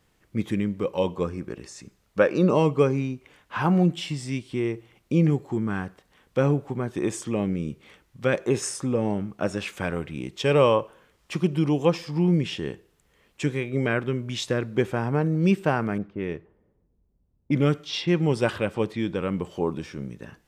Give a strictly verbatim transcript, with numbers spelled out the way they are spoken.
میتونیم به آگاهی برسیم و این آگاهی همون چیزی که این حکومت و حکومت اسلامی و اسلام ازش فراریه. چرا؟ چون که دروغاش رو میشه، چون که اگه مردم بیشتر بفهمن میفهمن که اینا چه مزخرفاتی رو دارن به خوردشون میدن.